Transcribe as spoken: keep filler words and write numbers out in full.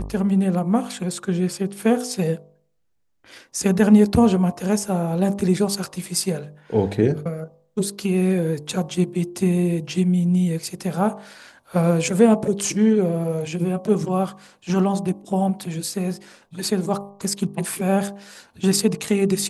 terminer la marche, ce que j'essaie de faire, c'est, ces derniers temps, je m'intéresse à l'intelligence artificielle. Ok. Euh, Tout ce qui est euh, ChatGPT, Gemini, et cetera. Euh, je vais un peu dessus, euh, je vais un peu voir, je lance des prompts, je sais, j'essaie de voir qu'est-ce qu'il peut faire, j'essaie de créer des